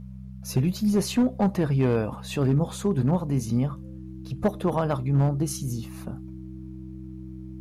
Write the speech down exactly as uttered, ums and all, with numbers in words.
C'est l'utilisation antérieure sur des morceaux de Noir Désir qui portera l'argument décisif.